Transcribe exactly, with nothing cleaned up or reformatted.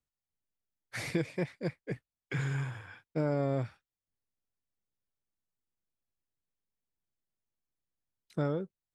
Ee, evet.